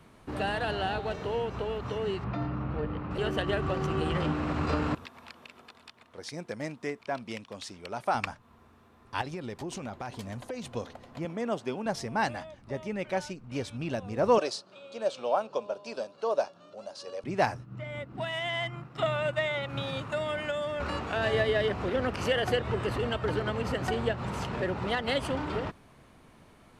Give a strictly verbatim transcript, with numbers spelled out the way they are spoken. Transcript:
Cara al agua, todo, todo, todo, y yo salí a conseguir ahí. Recientemente también consiguió la fama. Alguien le puso una página en Facebook y en menos de una semana ya tiene casi diez mil admiradores, quienes lo han convertido en toda una celebridad. Te cuento de mi dolor. Ay, ay, ay, pues yo no quisiera ser porque soy una persona muy sencilla, pero me han hecho.